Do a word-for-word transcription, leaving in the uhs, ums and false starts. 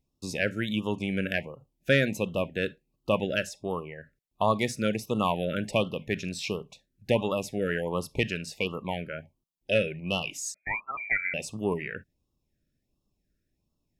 is every evil demon ever. Fans had dubbed it Double S Warrior. August noticed the novel and tugged at Pigeon's shirt. Double S Warrior was Pigeon's favorite manga. Oh, nice. S Warrior.